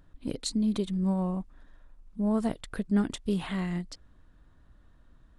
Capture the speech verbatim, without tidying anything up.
It needed more, more that could not be had.